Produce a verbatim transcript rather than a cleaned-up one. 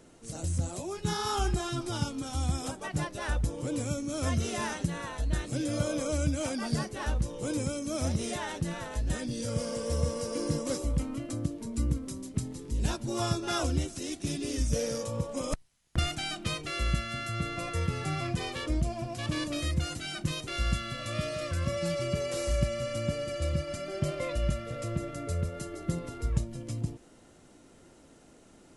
Sasa unaona mama wapata tabu, waliana nani wapata tabu, waliana nani ninakuomba unisikilize.